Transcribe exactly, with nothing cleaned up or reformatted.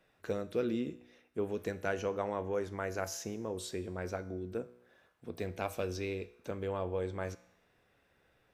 canto ali, eu vou tentar jogar uma voz mais acima, ou seja, mais aguda. Vou tentar fazer também uma voz mais